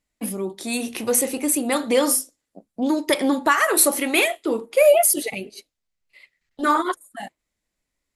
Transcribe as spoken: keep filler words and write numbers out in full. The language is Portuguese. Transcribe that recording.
livro que, que você fica assim, meu Deus, não, te- não para o sofrimento? Que isso, gente? Nossa,